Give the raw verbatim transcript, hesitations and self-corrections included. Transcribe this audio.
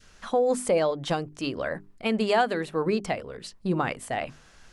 wholesale junk dealer, and the others were retailers, you might say.